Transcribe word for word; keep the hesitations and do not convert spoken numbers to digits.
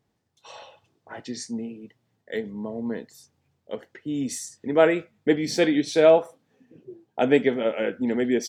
I just need a moment of peace. Anybody? Maybe you said it yourself. I think of, a, a, you know, maybe a